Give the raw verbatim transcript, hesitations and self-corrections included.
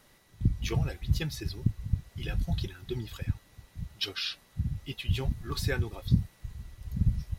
Durant la huitième saison, il apprend qu'il a un demi-frère, Josh, étudiant l'océanographie.